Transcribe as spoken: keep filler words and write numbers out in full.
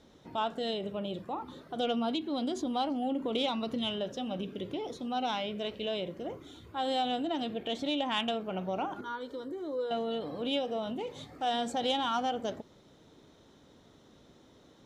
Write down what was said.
பார்த்து இது பண்ணியிருக்கோம். அதோட மதிப்பு வந்து சுமார் மூணு கோடி ஐம்பத்தி நாலு லட்சம் மதிப்பு இருக்குது. சுமார் ஐந்தரை கிலோ இருக்குது. அதில் வந்து நாங்கள் இப்போ ட்ரெஷரியில் ஹேண்ட் ஓவர் பண்ண போகிறோம். நாளைக்கு வந்து உரிய வகை வந்து சரியான ஆதாரத்தை